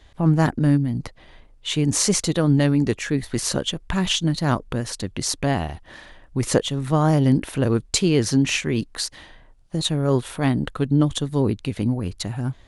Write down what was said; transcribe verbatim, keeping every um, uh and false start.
From that moment, she insisted on knowing the truth with such a passionate outburst of despair, with such a violent flow of tears and shrieks, that her old friend could not avoid giving way to her.